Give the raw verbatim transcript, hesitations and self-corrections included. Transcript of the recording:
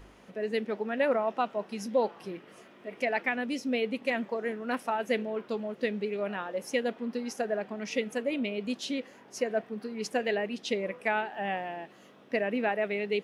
per esempio come l'Europa, pochi sbocchi, perché la cannabis medica è ancora in una fase molto molto embrionale, sia dal punto di vista della conoscenza dei medici, sia dal punto di vista della ricerca eh, per arrivare a avere dei